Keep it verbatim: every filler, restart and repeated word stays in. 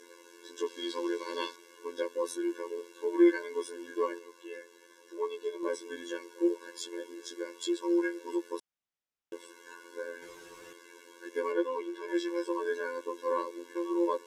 친척들이 서울에 많아 혼자 버스를 타고 서울을 가는 것은 일도 아니었기에 부모님께는 말씀드리지 않고 아침에 일찌감치 서울행 고속버스를 탔습니다. 네. 그때만 해도 인터넷이 활성화되지 않았던 터라 우편으로